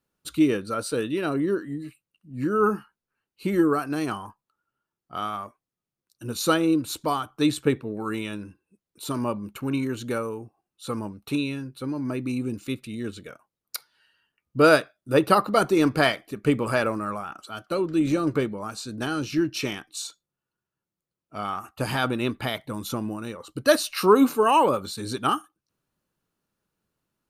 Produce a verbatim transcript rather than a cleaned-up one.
kids. I said, you know, you're, you're, you're here right now, uh, in the same spot these people were in, some of them twenty years ago, some of them ten, some of them maybe even fifty years ago. But they talk about the impact that people had on their lives. I told these young people, I said, now's your chance uh, to have an impact on someone else. But that's true for all of us, is it not?